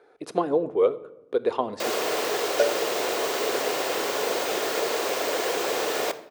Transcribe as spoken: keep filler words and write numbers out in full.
It's my old work, but the harness is...